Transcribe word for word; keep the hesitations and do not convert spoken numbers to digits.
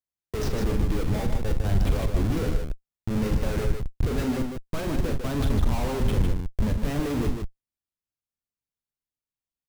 they started to do it multiple times throughout the year. And they started, so then the friends, their friends from college and, and the family would